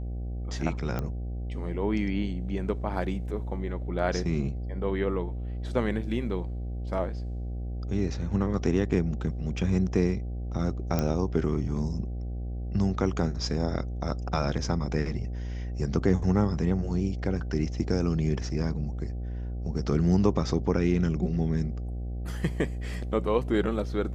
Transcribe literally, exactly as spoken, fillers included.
O Sí, sea, claro. yo me lo viví viendo pajaritos con binoculares, Sí. siendo biólogo. Eso también es lindo, ¿sabes? Oye, esa es una materia que, que mucha gente ha, ha dado, pero yo nunca alcancé a, a- a dar esa materia. Siento que es una materia muy característica de la universidad, como que, como que todo el mundo pasó por ahí en algún momento. No todos tuvieron la suerte